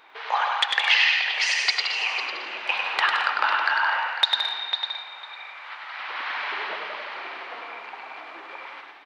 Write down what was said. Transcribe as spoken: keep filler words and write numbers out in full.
Und beschließt ihn in Dankbarkeit.